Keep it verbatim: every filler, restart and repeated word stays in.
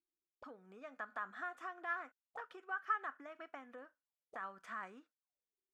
ถุงนี้ยังต่ำๆห้าช่างได้เจ้าคิดว่าข้านับเลขไม่เป็นหรือเจ้าใช้